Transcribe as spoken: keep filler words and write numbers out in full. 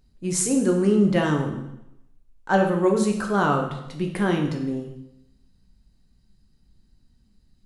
You seem to lean down out of a rosy cloud to be kind to me.